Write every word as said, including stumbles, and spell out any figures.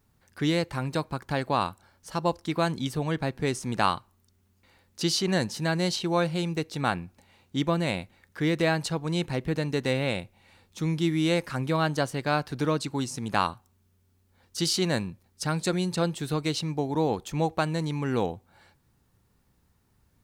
그의 당적 박탈과 사법기관 이송을 발표했습니다. 지 씨는 지난해 시월 해임됐지만 이번에 그에 대한 처분이 발표된 데 대해 중기위의 강경한 자세가 두드러지고 있습니다. 지 씨는 장쩌민 전 주석의 신복으로 주목받는 인물로